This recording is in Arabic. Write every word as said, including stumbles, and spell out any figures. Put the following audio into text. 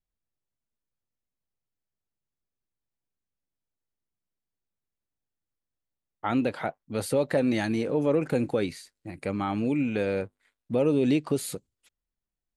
عندك حق، بس هو كان يعني اوفرول كان كويس، يعني كان معمول آه، برضه ليه قصة.